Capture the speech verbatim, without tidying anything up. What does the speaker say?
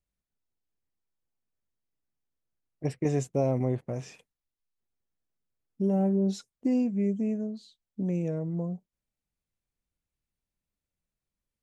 Es que se está muy fácil. Labios divididos, mi amor.